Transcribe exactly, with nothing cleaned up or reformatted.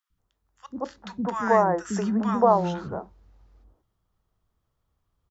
Вот тупая, ты заебала уже.